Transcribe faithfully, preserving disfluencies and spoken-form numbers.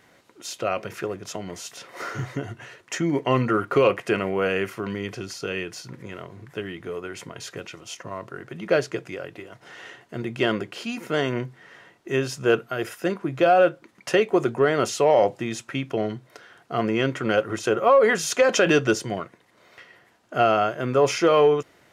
stop. I feel like it's almost too undercooked in a way for me to say it's, you know, there you go, there's my sketch of a strawberry. But you guys get the idea. And again, the key thing is that I think we got to take with a grain of salt these people on the internet who said, oh, here's a sketch I did this morning. Uh, and they'll show